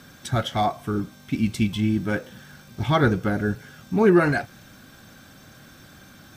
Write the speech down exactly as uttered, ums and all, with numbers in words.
touch hot for P E T G, but the hotter the better. I'm only running at